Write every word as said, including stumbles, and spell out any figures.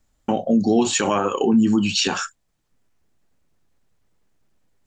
en, en gros sur, euh, au niveau du tiers.